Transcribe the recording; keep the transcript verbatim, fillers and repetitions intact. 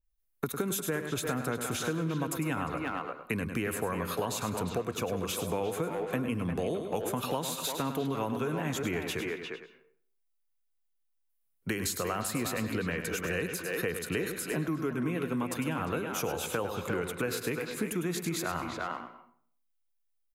Het kunstwerk bestaat uit verschillende materialen. In een peervormig glas hangt een poppetje ondersteboven en in een bol, ook van glas, staat onder andere een ijsbeertje. De installatie is enkele meters breed, geeft licht en doet door de meerdere materialen, zoals felgekleurd plastic, futuristisch aan.